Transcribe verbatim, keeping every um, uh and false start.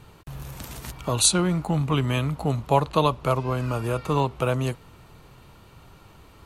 El seu incompliment comporta la pèrdua immediata del premi.